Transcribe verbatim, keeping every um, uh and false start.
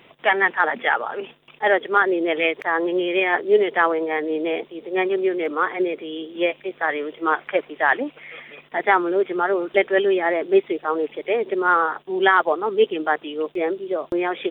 ကန့်လန့်ထားတာကြပါပြီအဲ့တော့ကျွန်မအနေနဲ့လည်းဒါငငယ်တွေကမြို့နယ်တာဝန်ခံအနေနဲ့ဒီငန်းချင်းမြို့နယ်မှာ N L D ရဲ့ကိစ္စတွေကိုကျွန်မထည့်ပြီးသားလေဒါကြောင့်မလို့ကျမတို့လက်တွဲလို့ရတဲ့မိတ်ဆွေကောင်းတွေဖြစ်တယ်ကျမမူလပေါ့နော်မိခင်ပါတီကိုပြန်ပြီးတော့ဝင်ရောက်